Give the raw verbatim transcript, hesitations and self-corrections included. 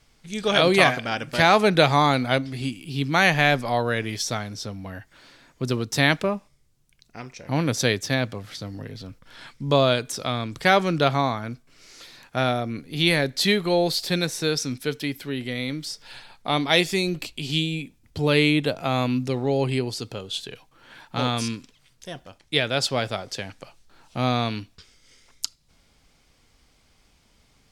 You go ahead oh, and talk yeah. about it. But. Calvin DeHaan, I, he he might have already signed somewhere. Was it with Tampa? I'm checking. I want to say Tampa for some reason. But um, Calvin DeHaan, um, he had two goals, ten assists in fifty-three games. Um, I think he played um, the role he was supposed to. Um, Tampa. Yeah, that's what I thought, Tampa. Um,